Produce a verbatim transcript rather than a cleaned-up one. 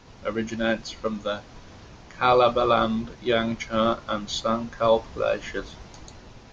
originates from the Kalebaland, Yangtze and Sankalp glaciers.